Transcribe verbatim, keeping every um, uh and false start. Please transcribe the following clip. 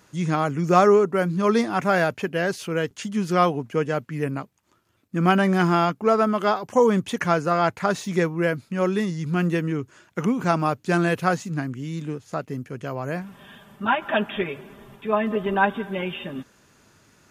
ကြီးဟာလူသားတို့အတွက်မျှော်လင့်အားထားရာဖြစ်တဲ့ဆိုတဲ့ချီးကျူးစကားကိုပြောကြားပြီးတဲ့နောက်မြန်မာနိုင်ငံဟာကုလသမဂ္ဂအဖွဲ့ဝင်ဖြစ်ခါစားကထားရှိခဲ့မှုတဲ့မျှော်လင့်ရည်မှန်းချက်မျိုးအခုအခါမှာပြန်လည်ထားရှိနိုင်ပြီလို့စတင်ပြောကြားပါတယ်. My country joined the United Nations.